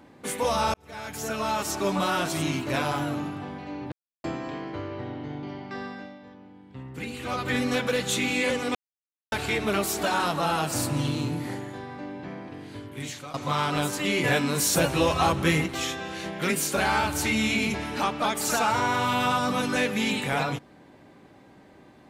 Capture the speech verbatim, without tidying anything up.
V pohádkách se lásko má říká. Prý chlapi nebrečí, jen jim roztává sníh. Když chlap má na zdi jen sedlo a bič, klid ztrácí a pak sám neví kam.